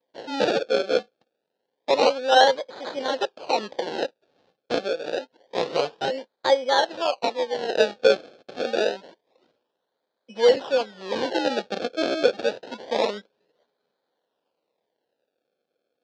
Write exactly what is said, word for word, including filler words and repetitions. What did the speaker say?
And I love sitting on the temple. And I love how everyone voice of reason.